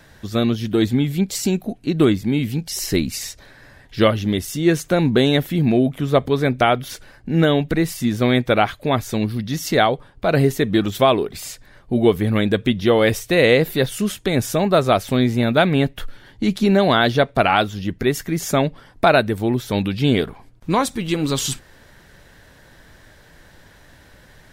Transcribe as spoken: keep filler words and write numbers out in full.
os anos de dois mil e vinte e cinco e dois mil e vinte e seis. Jorge Messias também afirmou que os aposentados não precisam entrar com ação judicial para receber os valores. O governo ainda pediu ao S T F a suspensão das ações em andamento e que não haja prazo de prescrição para a devolução do dinheiro. Nós pedimos a suspensão